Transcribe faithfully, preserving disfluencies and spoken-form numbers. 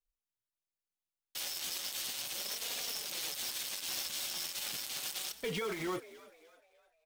Hey Jody, you're